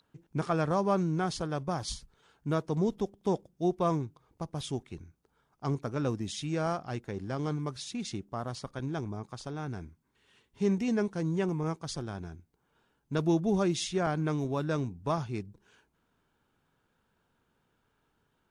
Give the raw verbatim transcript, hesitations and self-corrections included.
nakalarawan na sa labas na tumutuktok upang papasukin. Ang taga-Laodicea ay kailangan magsisi para sa kanilang mga kasalanan. Hindi ng kanyang mga kasalanan. Nabubuhay siya ng walang bahid